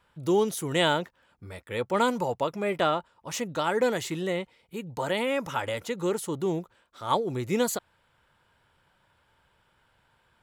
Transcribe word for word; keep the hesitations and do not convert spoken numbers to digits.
दोन सुण्यांक मेकळेपणान भोंवपाक मेळटा अशें गार्डन आशिल्लें एक बरें भाड्याचें घर सोदूंक हांव उमेदीन आसां.